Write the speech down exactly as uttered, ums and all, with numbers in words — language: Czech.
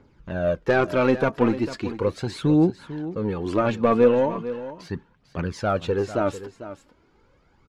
Teatralita politických procesů, to mě obzvlášť bavilo, asi padesát šedesát